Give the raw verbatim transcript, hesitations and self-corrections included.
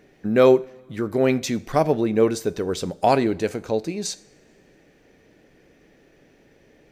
Note, you're going to probably notice that there were some audio difficulties.